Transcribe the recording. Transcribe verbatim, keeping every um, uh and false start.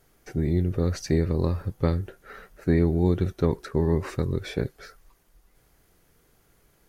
to the University of Allahabad for the award of doctoral fellowships.